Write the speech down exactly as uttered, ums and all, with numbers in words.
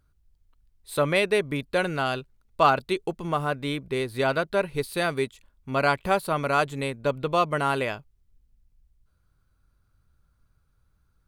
ਸਮੇਂ ਦੇ ਬੀਤਣ ਨਾਲ ਭਾਰਤੀ ਉਪ ਮਹਾਂਦੀਪ ਦੇ ਜ਼ਿਆਦਾਤਰ ਹਿੱਸਿਆਂ ਵਿੱਚ ਮਰਾਠਾ ਸਾਮਰਾਜ ਨੇ ਦਬਦਬਾ ਬਣਾ ਲਿਆ।